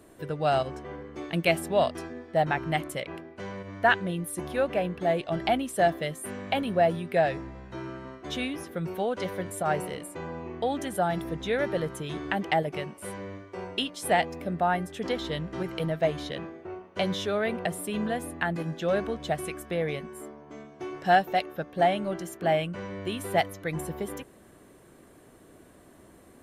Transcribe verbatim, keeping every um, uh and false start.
for the world. And guess what? They're magnetic. That means secure gameplay on any surface, anywhere you go. Choose from four different sizes, all designed for durability and elegance. Each set combines tradition with innovation, ensuring a seamless and enjoyable chess experience. Perfect for playing or displaying, these sets bring sophisticated